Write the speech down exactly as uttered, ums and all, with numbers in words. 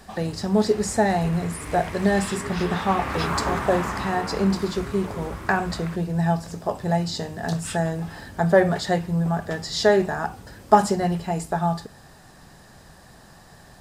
And what it was saying is that the nurses can be the heartbeat of both care to individual people and to improving the health of the population, and so I'm very much hoping we might be able to show that, but in any case the heart